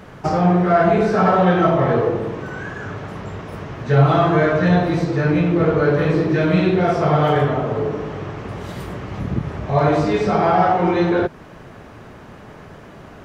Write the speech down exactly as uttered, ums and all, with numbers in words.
आसमान का ही सहारा लेना पड़ेगा। जहां बैठे हैं, इस जमीन पर बैठे, इस जमीन का सहारा लेना पड़ेगा और इसी सहारा को लेकर